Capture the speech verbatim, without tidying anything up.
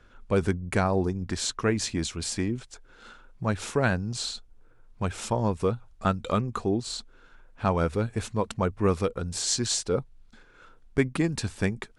by the galling disgrace he has received. My friends, my father and uncles, however, if not my brother and sister, begin to think